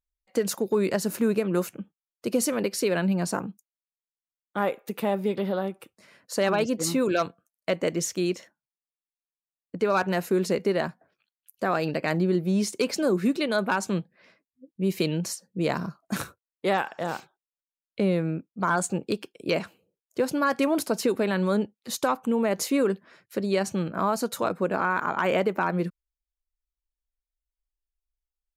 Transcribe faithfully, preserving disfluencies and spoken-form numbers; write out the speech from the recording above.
den skulle ryge, altså flyve igennem luften. Det kan jeg simpelthen ikke se, hvordan den hænger sammen. Nej, det kan jeg virkelig heller ikke. Så jeg var ikke i tvivl om, at da det skete, det var bare den her følelse af, det der, der var en, der gerne lige ville vise, ikke sådan noget uhyggeligt noget, bare sådan, vi findes, vi er her. Ja, ja. Øhm, meget sådan, ikke, ja, det var sådan meget demonstrativt på en eller anden måde. Stop nu med at tvivle, fordi jeg sådan, åh, så tror jeg på det, ej, er det bare mit